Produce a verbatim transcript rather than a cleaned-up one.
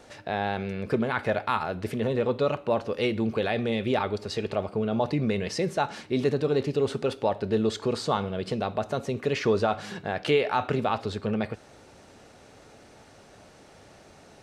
ehm, che il main hacker ha definitivamente rotto il rapporto e dunque la M V Agosta si ritrova con una moto in meno e senza il detentori del titolo Supersport dello scorso anno, una vicenda abbastanza incresciosa eh, che ha privato secondo me